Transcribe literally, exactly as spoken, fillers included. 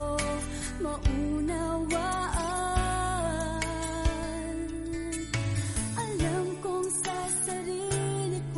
maunawaan. Alam kong sa sarili